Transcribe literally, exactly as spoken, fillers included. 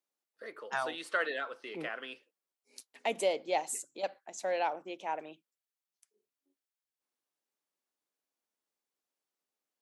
Very cool. Ow. So you started out with the academy? I did, yes. Yeah. Yep, I started out with the academy.